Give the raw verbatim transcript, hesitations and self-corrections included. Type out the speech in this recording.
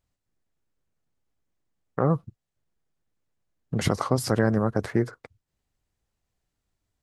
اه، مش هتخسر يعني، معاك هتفيدك.